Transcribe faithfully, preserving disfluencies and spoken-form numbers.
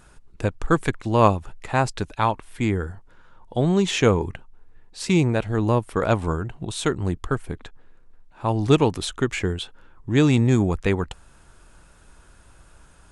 that perfect love casteth out fear only showed, seeing that her love for Everard was certainly perfect, how little the Scriptures really knew what they were